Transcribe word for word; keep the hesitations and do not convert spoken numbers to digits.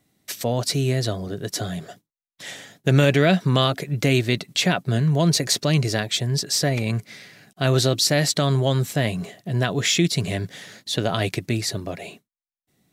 forty years old at the time. The murderer, Mark David Chapman, once explained his actions, saying, "I was obsessed on one thing, and that was shooting him so that I could be somebody."